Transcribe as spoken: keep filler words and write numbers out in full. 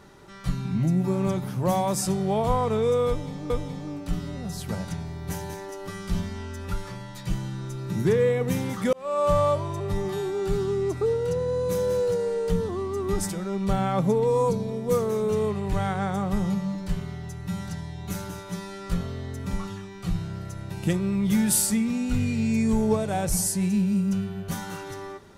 Moving across the water, that's right. There we go, turning my whole world around. Can you see what I see?